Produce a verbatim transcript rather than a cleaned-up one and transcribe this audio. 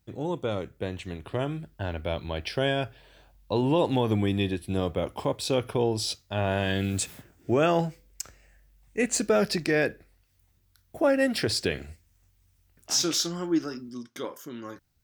all about Benjamin Creme and about Maitreya, a lot more than we needed to know about crop circles, and, well, it's about to get quite interesting. So somehow we like got from like